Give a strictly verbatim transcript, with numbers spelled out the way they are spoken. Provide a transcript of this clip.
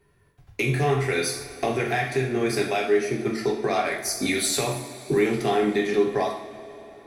In contrast, other active noise and vibration control products use soft, real-time digital processing.